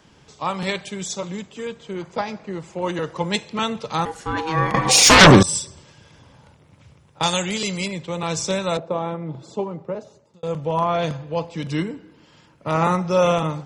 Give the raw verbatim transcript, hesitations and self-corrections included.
I'm here to salute you, to thank you for your commitment and for your service. And I really mean it when I say that I'm so impressed uh, by what you do. And uh,